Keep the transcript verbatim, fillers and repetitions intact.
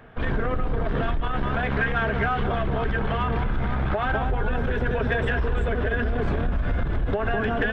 Χρόνο μπροστά μας μέχρι αργά το απόγευμα. Πάρα πολλές τις υποσχέσεις συμμετοχές, μοναδικές.